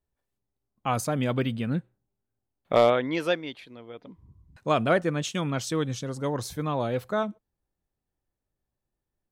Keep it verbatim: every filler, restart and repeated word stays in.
А сами аборигены? А, не замечены в этом. Ладно, давайте начнем наш сегодняшний разговор с финала АФК.